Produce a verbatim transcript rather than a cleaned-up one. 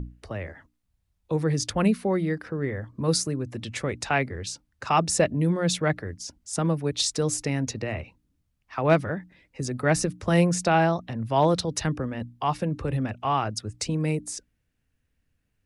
player. Over his twenty-four-year career, mostly with the Detroit Tigers, Cobb set numerous records, some of which still stand today. However, his aggressive playing style and volatile temperament often put him at odds with teammates